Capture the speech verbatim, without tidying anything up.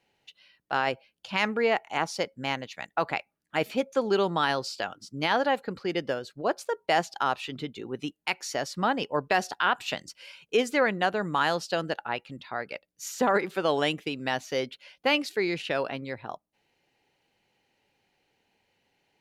by Cambria Asset Management. Okay, I've hit the little milestones. Now that I've completed those, what's the best option to do with the excess money, or best options? Is there another milestone that I can target? Sorry for the lengthy message. Thanks for your show and your help.